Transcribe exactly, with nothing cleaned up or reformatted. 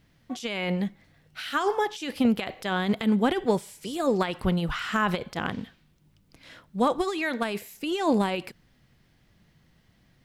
Imagine how much you can get done and what it will feel like when you have it done. What will your life feel like